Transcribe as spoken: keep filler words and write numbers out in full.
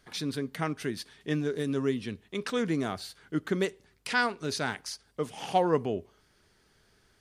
factions and countries in the, in the region, including us, who commit countless acts of horrible